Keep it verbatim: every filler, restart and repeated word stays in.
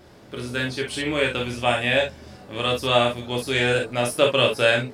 Prezydencie, przyjmuję to wyzwanie. Wrocław głosuje na sto procent.